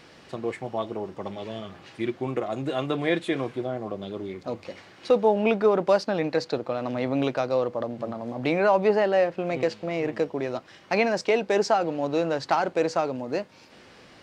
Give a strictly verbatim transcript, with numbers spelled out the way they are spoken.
சந்தோஷமா பார்க்குற ஒரு படமாக தான் இருக்குன்ற அந்த அந்த முயற்சியை நோக்கி தான் என்னோட நகர்வு இருக்கு. ஓகே. ஸோ இப்போ உங்களுக்கு ஒரு பர்சனல் இன்ட்ரெஸ்ட் இருக்கும்ல, நம்ம இவங்களுக்காக ஒரு படம் பண்ணணும் அப்படிங்கிறது ஆப்வியஸாக எல்லா ஃபில்ம் மேக்கர்ஸ்க்குமே இருக்கக்கூடியதான். அகைன் இந்த ஸ்கேல் பெருசாகும் போது, இந்த ஸ்டார் பெருசாகும் போது